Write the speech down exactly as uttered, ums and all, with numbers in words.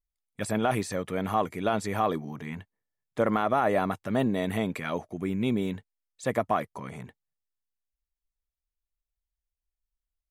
ja sen lähiseutujen halki Länsi-Hollywoodiin, törmää vääjäämättä menneen henkeä uhkuviin nimiin sekä paikkoihin.